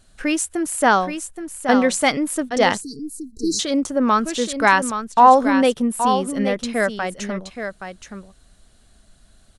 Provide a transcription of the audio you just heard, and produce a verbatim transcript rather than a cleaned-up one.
Priests themselves, Priests themselves under sentence of under death, sentence of push death, into the monster's grasp the monster's all grasp, whom they can seize, and their terrified tremble.